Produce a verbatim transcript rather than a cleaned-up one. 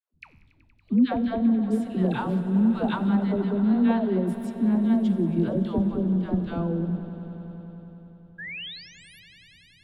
Nutata bubu si le avu ƒe amadede me la le titina na tsyɔ̃evi etɔ̃ ƒe nutatawo.